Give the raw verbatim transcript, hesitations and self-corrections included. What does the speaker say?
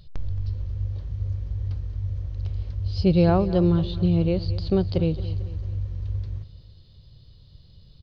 сериал домашний арест смотреть